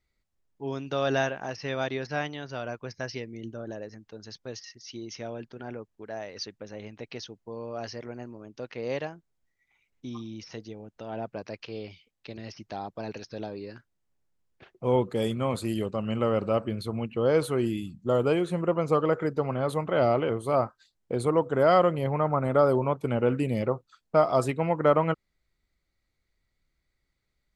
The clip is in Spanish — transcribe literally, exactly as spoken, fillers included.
Un dólar hace varios años, ahora cuesta cien mil dólares. Entonces, pues sí se ha vuelto una locura eso. Y pues hay gente que supo hacerlo en el momento que era y se llevó toda la plata que, que necesitaba para el resto de la vida. Ok, no, sí, yo también la verdad pienso mucho eso y la verdad yo siempre he pensado que las criptomonedas son reales, o sea, eso lo crearon y es una manera de uno obtener el dinero. O sea, así como crearon